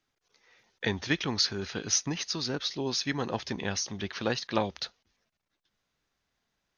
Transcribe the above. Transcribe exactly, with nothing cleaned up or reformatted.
Entwicklungshilfe ist nicht so selbstlos, wie man auf den ersten Blick vielleicht glaubt.